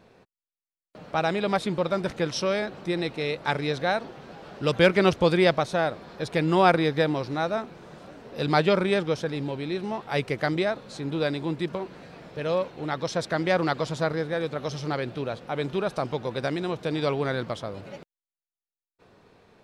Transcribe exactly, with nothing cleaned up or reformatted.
Para mí lo más importante es que el P S O E tiene que arriesgar. Lo peor que nos podría pasar es que no arriesguemos nada. El mayor riesgo es el inmovilismo, hay que cambiar, sin duda de ningún tipo, pero una cosa es cambiar, una cosa es arriesgar y otra cosa son aventuras. Aventuras tampoco, que también hemos tenido algunas en el pasado.